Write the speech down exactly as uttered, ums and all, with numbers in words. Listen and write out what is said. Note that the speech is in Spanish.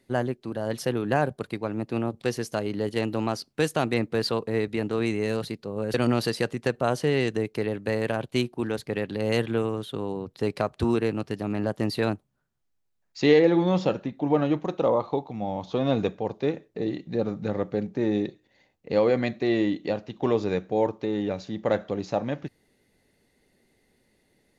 la lectura del celular, porque igualmente uno pues está ahí leyendo más, pues también pues o- eh, viendo videos y todo eso, pero no sé si a ti te pase de querer ver artículos, querer leerlos o te capturen o te llamen la atención. Sí, hay algunos artículos, bueno, yo por trabajo, como estoy en el deporte, eh, de, de repente, eh, obviamente, y artículos de deporte y así para actualizarme, pues,